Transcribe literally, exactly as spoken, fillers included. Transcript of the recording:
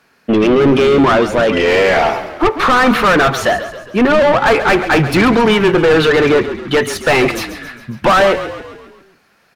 New England game where I was like, yeah, we're primed for an upset. You know, I, I, I do believe that the Bears are going to get, get spanked, but